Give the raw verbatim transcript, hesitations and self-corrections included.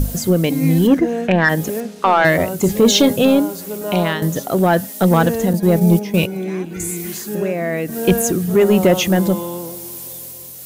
women need and are deficient in, and a lot a lot of times we have nutrient gaps where it's really detrimental